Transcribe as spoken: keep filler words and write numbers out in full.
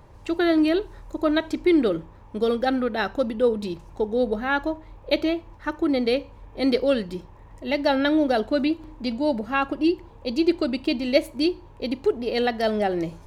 cukalel ngel koko natti pindol ngol ganduɗa koɓi ɗowdi ko goobu haako ete hakkunde nde e nde oldi leggal nangugal koɓi ɗi goobu haako ɗi e ɗiɗi koɓi keddi lesɗi e ɗi puɗɗi e laggal ngal ne